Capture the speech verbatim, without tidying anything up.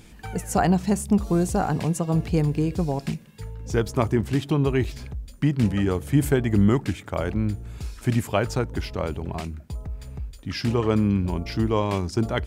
ist zu einer festen Größe an unserem P M G geworden. Selbst nach dem Pflichtunterricht bieten wir vielfältige Möglichkeiten für die Freizeitgestaltung an. Die Schülerinnen und Schüler sind aktiv.